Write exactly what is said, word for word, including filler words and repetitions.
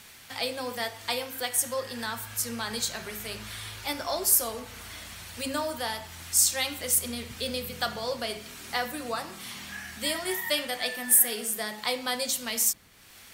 I know that I am flexible enough to manage everything. And also, we know that strength is ine inevitable by everyone. The only thing that I can say is that I manage my